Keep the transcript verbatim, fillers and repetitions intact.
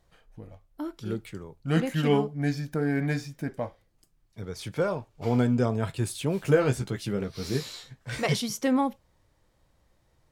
Voilà. Okay. Le culot. Le, le culot, culot. N'hésitez, n'hésitez pas. Eh ben super. On a une dernière question. Claire, et c'est toi qui vas la poser. Bah justement...